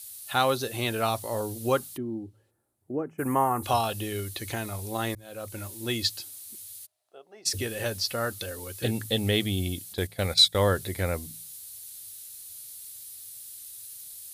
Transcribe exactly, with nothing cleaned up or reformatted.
how is it handed off, or what do what should Ma and Pa do to kind of line that up and at least at least get a head start there with it? And, and maybe to kind of start, to kind of